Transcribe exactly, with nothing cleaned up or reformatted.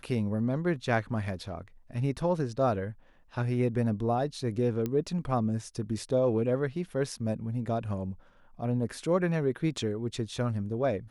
king remembered Jack my Hedgehog, and he told his daughter how he had been obliged to give a written promise to bestow whatever he first met when he got home on an extraordinary creature which had shown him the way.